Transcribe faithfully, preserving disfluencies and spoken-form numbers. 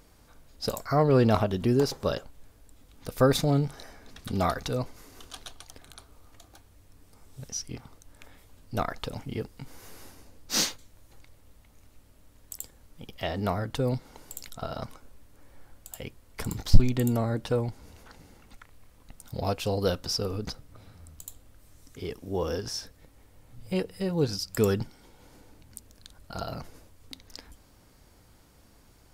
So I don't really know how to do this, but the first one, Naruto. Let's see. Naruto, yep. Add Naruto. Uh, I completed Naruto. Watched all the episodes. It was, it it was good. Uh,